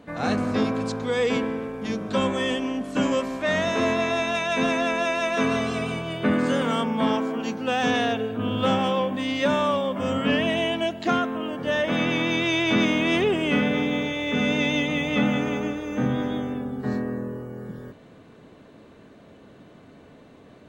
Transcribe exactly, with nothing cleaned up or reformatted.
I think it's great you're going through a phase, and I'm awfully glad it'll all be over in a couple of days.